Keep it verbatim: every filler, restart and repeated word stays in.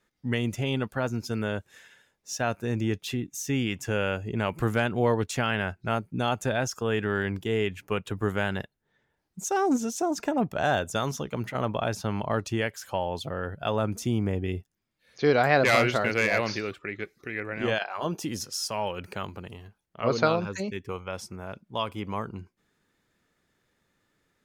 maintain a presence in the South India Sea to, you know, prevent war with China, not not to escalate or engage, but to prevent it. It sounds it sounds kind of bad. It sounds like I'm trying to buy some R T X calls or L M T maybe. Dude, I had a yeah, bunch I was just gonna say L M T looks pretty good, pretty good right now. Yeah, L M T is a solid company. I What's would not L M T? Hesitate to invest in that. Lockheed Martin.